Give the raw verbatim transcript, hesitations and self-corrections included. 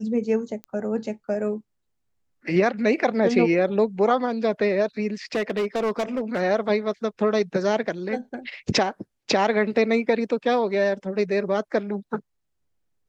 भेजे वो चेक करो चेक करो। यार नहीं करना तो चाहिए लोग यार, लोग बुरा मान जाते हैं यार, रील्स चेक नहीं करो, कर लूंगा यार भाई, मतलब थोड़ा इंतजार कर ले। चार चार घंटे नहीं करी तो क्या हो गया यार, थोड़ी देर बात कर लूंगा।